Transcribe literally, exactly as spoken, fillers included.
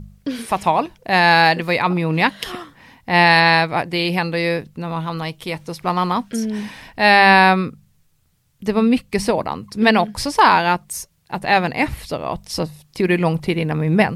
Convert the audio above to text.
fatal. Eh, det var ju ammoniak. Eh, det händer ju när man hamnar i ketos bland annat. Mm. Eh, det var mycket sådant. Men mm. också så här att, att även efteråt så tog det lång tid innan min mens